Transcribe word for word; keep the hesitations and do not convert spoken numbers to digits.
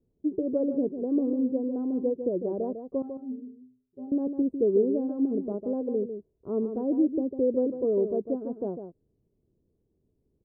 Table घेतलें म्हणून जेन्ना म्हज्या शेजाऱ्याक कळ्ळें तेन्ना तीं सगळीं जाणां म्हणपाक लागलीं, आमकांय बी तें टेबल पळोवपाचें आसा.